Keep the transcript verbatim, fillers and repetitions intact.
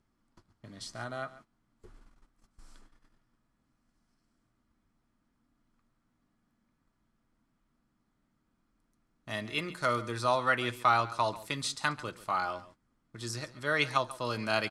Finish that up. And in code, there's already a file called finch template file, which is very helpful in that it